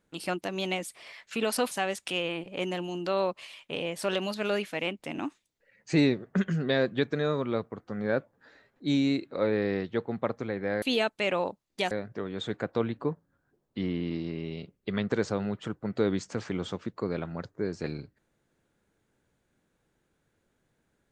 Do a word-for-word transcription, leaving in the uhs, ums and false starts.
religión también es filósofo, sabes que en el mundo eh, solemos verlo diferente, ¿no? Sí, mira, yo he tenido la oportunidad y eh, yo comparto la idea, Fía, pero ya eh, digo, yo soy católico y, y me ha interesado mucho el punto de vista filosófico de la muerte desde el